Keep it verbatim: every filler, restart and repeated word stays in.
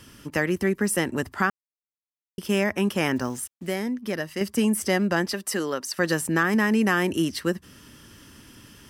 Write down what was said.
thirty-three percent with Prime Care and candles. Then get a fifteen stem bunch of tulips for just nine ninety-nine each with